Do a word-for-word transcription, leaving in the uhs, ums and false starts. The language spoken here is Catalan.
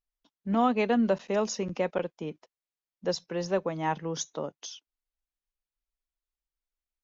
No hagueren de fer el cinquè partit, després de guanyar-los tots.